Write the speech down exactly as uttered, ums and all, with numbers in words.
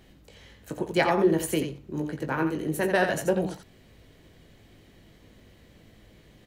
فدي عوامل نفسيه ممكن تبقى عند الانسان بقى باسباب مختلفه.